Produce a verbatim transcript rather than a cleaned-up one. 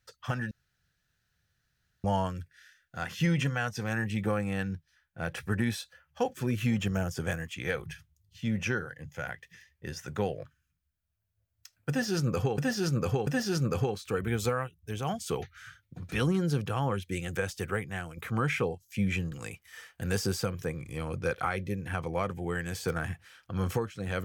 hundred long, uh, huge amounts of energy going in uh, to produce hopefully huge amounts of energy out. Huger, in fact, is the goal. But this isn't the whole. This isn't the whole. This isn't the whole story, because there are, there's also billions of dollars being invested right now in commercial fusion, and this is something, you know, that I didn't have a lot of awareness, and I, I'm unfortunately having